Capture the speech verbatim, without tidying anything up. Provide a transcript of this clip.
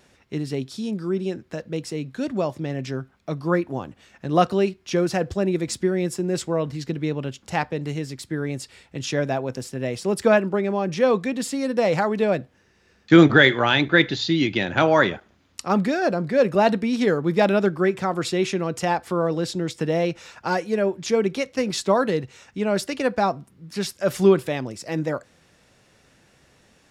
It is a key ingredient that makes a good wealth manager a great one. And luckily, Joe's had plenty of experience in this world. He's going to be able to tap into his experience and share that with us today. So let's go ahead and bring him on. Joe, good to see you today. How are we doing? Doing great, Ryan. Great to see you again. How are you? I'm good. I'm good. Glad to be here. We've got another great conversation on tap for our listeners today. Uh, you know, Joe, to get things started, you know, I was thinking about just affluent families and their